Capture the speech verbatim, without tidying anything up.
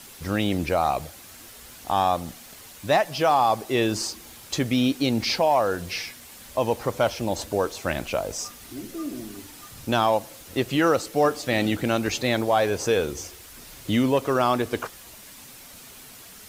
dream job. Um, that job is to be in charge of a professional sports franchise. Now, if you're a sports fan, you can understand why this is. You look around at the